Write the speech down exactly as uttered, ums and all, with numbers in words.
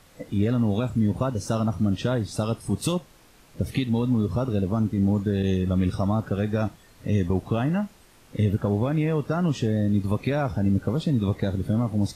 יהיה לנו אורח מיוחד, השר נחמן שי, שר התפוצות, תפקיד מאוד מיוחד, רלוונטי מאוד למלחמה כרגע באוקראינה, וכמובן יהיה אותנו שנתווכח, אני מקווה שנתווכח, לפעמים אנחנו